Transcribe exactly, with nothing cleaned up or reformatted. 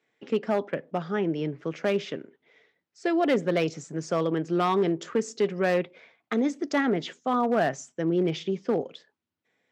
likely culprit behind the infiltration. So what is the latest in the SolarWinds long and twisted road, and is the damage far worse than we initially thought?